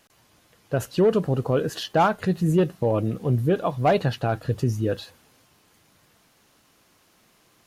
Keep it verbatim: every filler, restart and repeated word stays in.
Das Kyoto-Protokoll ist stark kritisiert worden und wird auch weiter stark kritisiert.